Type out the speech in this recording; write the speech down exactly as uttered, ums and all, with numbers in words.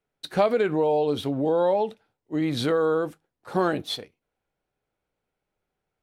coveted role as the world reserve currency.